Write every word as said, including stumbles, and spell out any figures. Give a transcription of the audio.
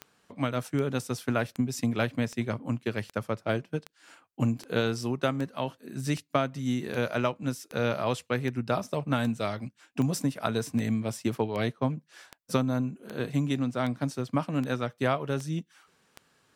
mal dafür, dass das vielleicht ein bisschen gleichmäßiger und gerechter verteilt wird und äh, so damit auch sichtbar die äh, Erlaubnis äh, ausspreche, du darfst auch Nein sagen. Du musst nicht alles nehmen, was hier vorbeikommt, sondern äh, hingehen und sagen, kannst du das machen? Und er sagt ja oder sie.